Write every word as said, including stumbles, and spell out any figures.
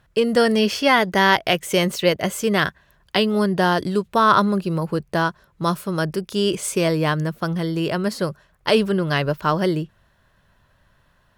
ꯏꯟꯗꯣꯅꯦꯁꯤꯌꯥꯗ exchange rate ꯑꯁꯤꯅ ꯑꯩꯉꯣꯟꯗ ꯂꯨꯄꯥ ꯑꯃꯒꯤ ꯃꯍꯨꯠꯇ ꯃꯐꯝ ꯑꯗꯨꯒꯤ ꯁꯦꯜ ꯌꯥꯝꯅ ꯐꯪꯍꯜꯂꯤ ꯑꯃꯁꯨꯡ ꯑꯩꯕꯨ ꯅꯨꯡꯉꯥꯏꯕ ꯐꯥꯎꯍꯜꯂꯤ꯫